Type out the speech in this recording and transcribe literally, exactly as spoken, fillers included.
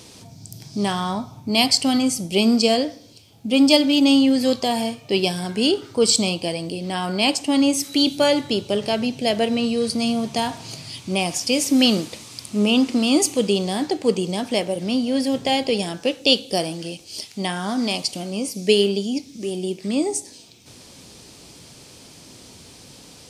Now next one is brinjal. Brinjal भी नहीं use होता है तो यहाँ भी कुछ नहीं करेंगे। Now next one is people. People का भी फ्लेवर में यूज़ नहीं होता। Next is mint. Mint means पुदीना, तो पुदीना फ्लेवर में यूज़ होता है तो यहाँ पे टिक करेंगे। Now next one is bay leaf. Bay leaf means